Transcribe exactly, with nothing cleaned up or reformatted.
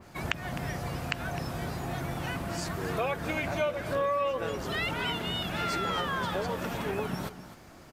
Talk to each other, girls.